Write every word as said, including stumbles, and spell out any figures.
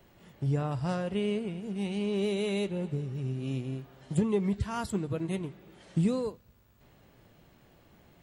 यारेर गए जुन यो मिठास हुनुपर्ने थियो नि, यो